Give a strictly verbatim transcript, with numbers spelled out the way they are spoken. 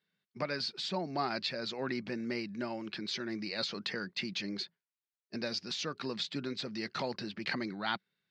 But as so much has already been made known concerning the esoteric teachings, and as the circle of students of the occult is becoming rapid,